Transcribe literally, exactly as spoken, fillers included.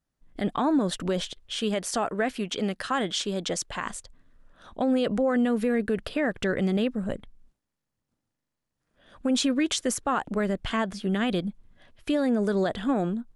and almost wished she had sought refuge in the cottage she had just passed, only it bore no very good character in the neighborhood. When she reached the spot where the paths united, feeling a little at home,